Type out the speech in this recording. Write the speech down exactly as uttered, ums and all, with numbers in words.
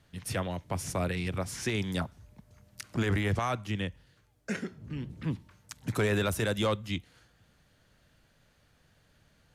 iniziamo a passare in rassegna le prime pagine. Il Corriere della Sera di oggi